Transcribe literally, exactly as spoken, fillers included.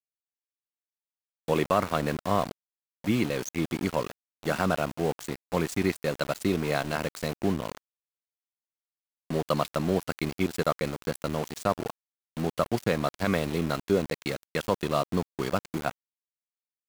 Oli varhainen aamu. Viileys hiipi iholle, ja hämärän vuoksi oli siristeltävä silmiään nähdäkseen kunnolla. Muutamasta muustakin hirsirakennuksesta nousi savua, mutta useimmat Hämeenlinnan työntekijät ja sotilaat nukkuivat yhä.